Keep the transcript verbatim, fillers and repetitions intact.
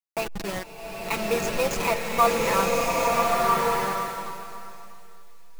danger, and business had fallen out.